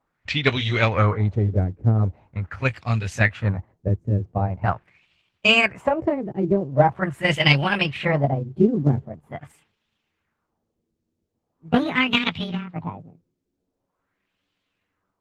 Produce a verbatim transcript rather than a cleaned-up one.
T W L O H A dot com, and click on the section that says Buy and Help. And sometimes I don't reference this, and I want to make sure that I do reference this. They are not a paid advertiser.